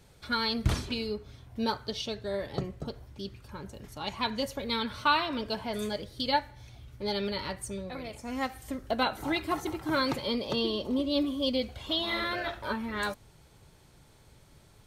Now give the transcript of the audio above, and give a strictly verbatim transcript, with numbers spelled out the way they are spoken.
time to melt the sugar and put the pecans in. So I have this right now on high. I'm gonna go ahead and let it heat up, and then I'm gonna add some ingredients. Okay, so I have th about three cups of pecans in a medium heated pan. I have